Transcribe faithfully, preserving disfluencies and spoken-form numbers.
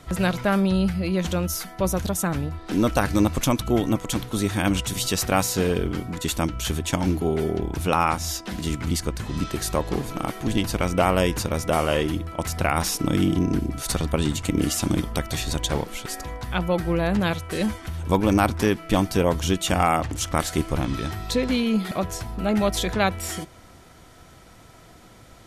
Z nartami jeżdżąc poza trasami. No tak, no na początku, na początku zjechałem rzeczywiście z trasy gdzieś tam przy wyciągu, w las, gdzieś blisko tych ubitych stoków, no a później coraz dalej, coraz dalej od tras, no i w coraz bardziej dzikie miejsca, no i tak to się zaczęło wszystko. A w ogóle narty? W ogóle narty, piąty rok życia w Szklarskiej Porębie. Czyli od najmłodszych lat